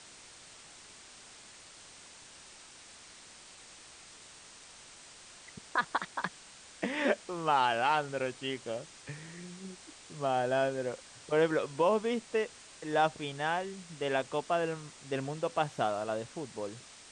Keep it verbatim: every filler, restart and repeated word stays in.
Malandro, chico. Malandro. Por ejemplo, ¿vos viste la final de la Copa del, del Mundo pasada, la de fútbol?